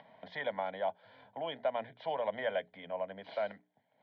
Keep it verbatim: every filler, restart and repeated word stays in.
silmään ja luin tämän suurella mielenkiinnolla, nimittäin